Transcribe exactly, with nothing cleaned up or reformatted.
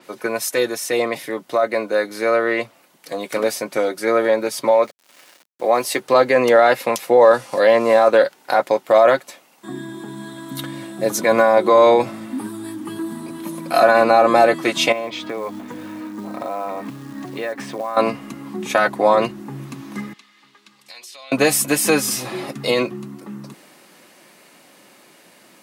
It's gonna stay the same if you plug in the auxiliary, and you can listen to auxiliary in this mode. But once you plug in your iPhone four or any other Apple product, it's gonna go and automatically change to uh, E X one, track one. And so this this is in